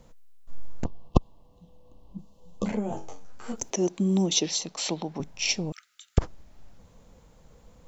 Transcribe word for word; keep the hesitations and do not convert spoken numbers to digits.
брат как ты относишься к слову черт